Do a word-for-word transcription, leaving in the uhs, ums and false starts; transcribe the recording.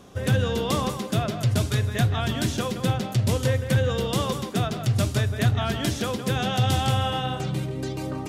कयो उपकार सभेच्या आयुष्योका बोले कयो उपकार सभेच्या आयुष्योका